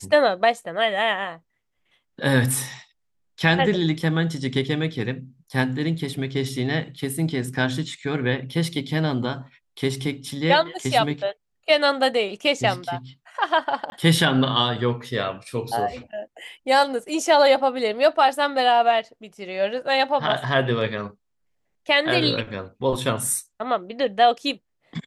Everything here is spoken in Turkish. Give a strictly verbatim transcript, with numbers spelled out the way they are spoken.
Baştan al, baştan. Hadi, ha, Evet. hadi. Kendirlili kemençeci Kekeme Kerim, kentlerin keşmekeşliğine kesin kez karşı çıkıyor ve keşke Kenan'da keşkekçiliğe Yanlış keşmek yaptın. Kenan'da değil, Keşan'da. keşkek Keşanlı aa yok ya bu çok zor. Aynen. Yalnız inşallah yapabilirim. Yaparsam beraber bitiriyoruz. Ha, yapamaz. hadi bakalım. Hadi Kendirli. bakalım. Bol şans. Tamam, bir dur daha okuyayım.